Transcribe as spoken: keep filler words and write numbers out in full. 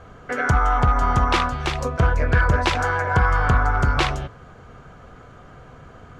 Otra que me abrazara.